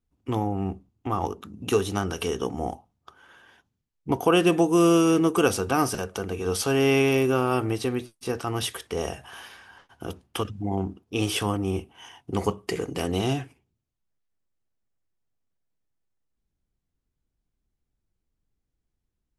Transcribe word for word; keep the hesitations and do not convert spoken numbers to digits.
の、まあ、行事なんだけれども、まあ、これで僕のクラスはダンスやったんだけど、それがめちゃめちゃ楽しくて、とても印象に残ってるんだよね。